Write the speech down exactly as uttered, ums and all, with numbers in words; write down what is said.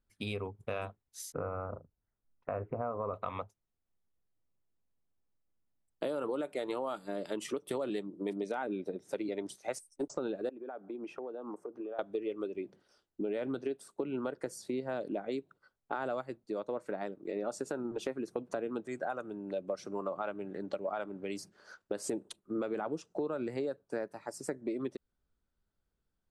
كتير وبتاع، بس آه، مش عارف، في حاجة غلط عامة. ايوه انا بقول لك يعني هو آه، انشيلوتي هو اللي م- مزعل الفريق، يعني مش تحس اصلا الاداء اللي بيلعب بيه مش هو ده المفروض اللي يلعب بيه ريال مدريد. ريال مدريد في كل مركز فيها لعيب اعلى واحد يعتبر في العالم، يعني اساسا انا شايف السكواد بتاع ريال مدريد اعلى من برشلونه واعلى من الانتر واعلى من باريس. بس ما بيلعبوش كوره اللي هي ت- تحسسك بقيمه